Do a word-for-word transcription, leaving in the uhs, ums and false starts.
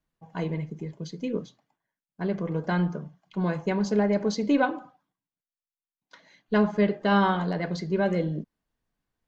hay beneficios positivos, ¿vale? Por lo tanto, como decíamos en la diapositiva, la oferta, la diapositiva del